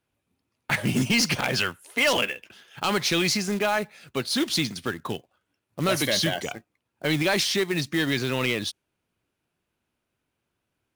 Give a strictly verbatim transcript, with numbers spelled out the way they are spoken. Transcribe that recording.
I mean, these guys are feeling it. I'm a chili season guy, but soup season's pretty cool. I'm not That's a big fantastic. soup guy. I mean, the guy's shaving his beard because I don't want to get his